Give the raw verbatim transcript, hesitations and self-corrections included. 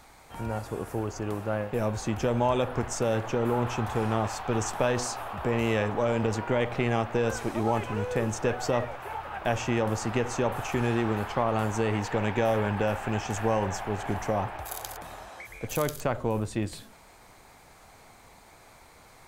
And that's what the forwards did all day. Yeah, obviously Joe Marler puts uh, Joe Launch into a nice bit of space. Benny uh, Owen does a great clean out there. That's what you want when your ten steps up. Ashley obviously gets the opportunity when the try line's there. He's going to go and uh, finishes well and scores a good try. A choke tackle obviously is